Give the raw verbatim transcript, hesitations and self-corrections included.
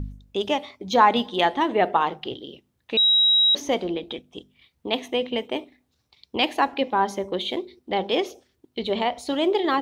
ठीक है, जारी किया था व्यापार के लिए, उससे रिलेटेड थी। नेक्स्ट देख लेते हैं। नेक्स्ट आपके पास है क्वेश्चन, दैट इज जो है सुरेंद्र नाथ